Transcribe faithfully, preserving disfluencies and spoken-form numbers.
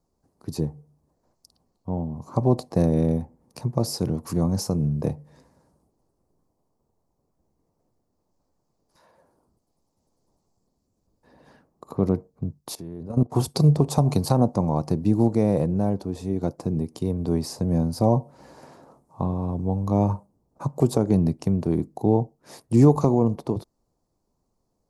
그지? 어, 하버드 대 캠퍼스를 구경했었는데, 그렇지. 나는 보스턴도 참 괜찮았던 것 같아. 미국의 옛날 도시 같은 느낌도 있으면서, 아, 뭔가 학구적인 느낌도 있고, 뉴욕하고는 또